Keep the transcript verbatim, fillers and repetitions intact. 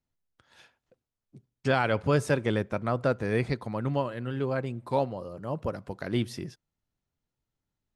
Claro, puede ser que el Eternauta te deje como en un, mo- en un lugar incómodo, ¿no? Por Apocalipsis.